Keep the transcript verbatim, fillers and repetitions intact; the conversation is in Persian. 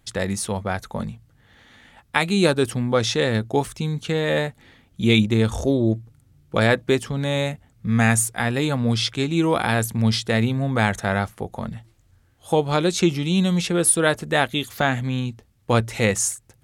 بیشتری صحبت کنیم. اگه یادتون باشه گفتیم که یه ایده خوب باید بتونه مسئله یا مشکلی رو از مشتریمون برطرف بکنه. خب حالا چجوری اینو میشه به صورت دقیق فهمید؟ با تست.